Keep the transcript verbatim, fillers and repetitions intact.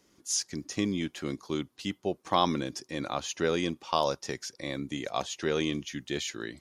continue to include people prominent in Australian politics and the Australian judiciary.